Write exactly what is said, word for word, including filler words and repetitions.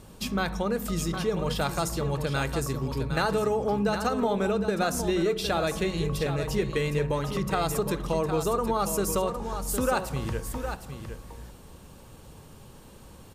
مکان فیزیکی مشخص یا متمرکزی وجود نداره و عمدتاً معاملات به وسیله یک شبکه اینترنتی بین بانکی توسط کارگزار و مؤسسات صورت میگیره.